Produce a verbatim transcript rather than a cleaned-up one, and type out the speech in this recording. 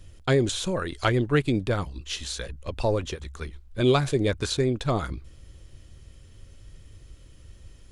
"I am sorry, I am breaking down," she said apologetically, and laughing at the same time.